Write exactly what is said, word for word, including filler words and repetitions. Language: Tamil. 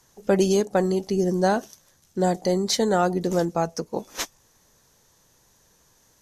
இப்படியே பண்ணிட்டு இருந்தா நான் டென்ஷன் ஆகிடுவேன் பாத்துக்கோ.